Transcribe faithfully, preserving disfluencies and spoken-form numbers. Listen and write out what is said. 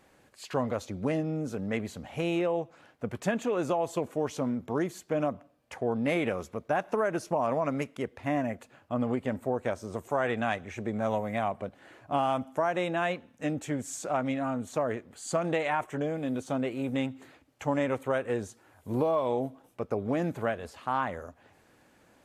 strong gusty winds and maybe some hail. The potential is also for some brief spin-up tornadoes, but that threat is small. I don't want to make you panicked on the weekend forecast. It's a Friday night. You should be mellowing out. But um, Friday night into, I mean, I'm sorry, Sunday afternoon into Sunday evening, tornado threat is low, but the wind threat is higher.